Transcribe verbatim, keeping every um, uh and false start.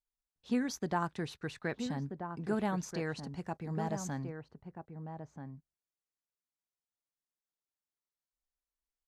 Here's the doctor's prescription. The doctor's Go downstairs prescription. to pick up your Go medicine. Downstairs to pick up your medicine.